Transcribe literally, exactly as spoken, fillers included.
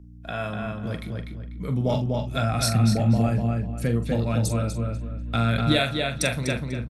Um, like, like, like, what, what, uh, asking what my, my favorite plot lines were. Uh, yeah, yeah, definitely, definitely.